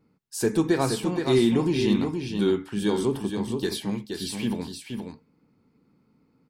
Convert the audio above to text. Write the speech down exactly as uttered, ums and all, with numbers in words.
Cette opération, Cette opération est l'origine de plusieurs de autres plusieurs complications, autres complications qui suivront. Qui suivront.